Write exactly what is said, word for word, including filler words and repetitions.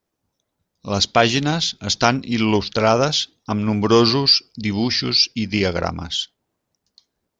Les pàgines estan il·lustrades amb nombrosos dibuixos i diagrames.